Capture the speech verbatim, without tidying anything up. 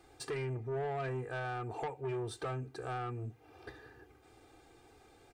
understand why um, Hot Wheels don't um,